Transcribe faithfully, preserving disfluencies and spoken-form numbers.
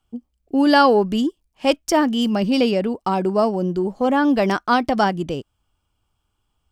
ಊಲಾಓಬಿ ಹೆಚ್ಚಾಗಿ ಮಹಿಳೆಯರು ಆಡುವ ಒಂದು ಹೊರಾಂಗಣ ಆಟವಾಗಿದೆ.